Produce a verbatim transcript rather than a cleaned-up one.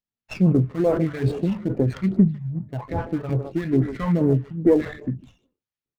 L'action de polarisation peut être utilisée pour cartographier le champ magnétique galactique.